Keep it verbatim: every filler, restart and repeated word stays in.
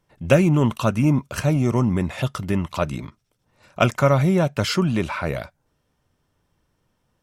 دين قديم خير من حقد قديم. الكراهية تشل الحياة.